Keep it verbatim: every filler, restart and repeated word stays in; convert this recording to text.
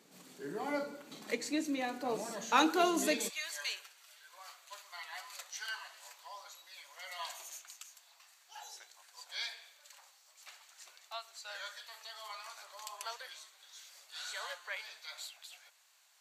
You're gonna, excuse me, uncles. Uncles, excuse me. You're going to put my, I'm the chairman. We'll call this meeting right off. Okay? I'll decide. Yell at Brayden.